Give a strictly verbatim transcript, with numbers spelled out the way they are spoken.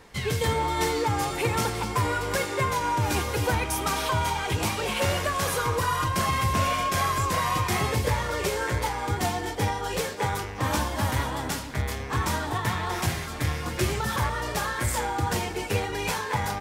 You know I love him every day. It breaks my heart when he goes away. And the devil you know, and the devil you don't. Ah, ah, ah. I'll give my heart and my soul if you give me your love.